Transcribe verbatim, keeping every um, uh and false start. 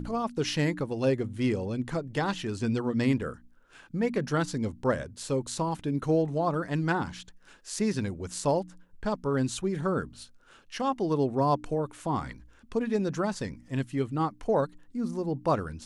Cut off the shank of a leg of veal and cut gashes in the remainder. Make a dressing of bread, soaked soft in cold water and mashed. Season it with salt, pepper, and sweet herbs. Chop a little raw pork fine. Put it in the dressing, and if you have not pork, use a little butter and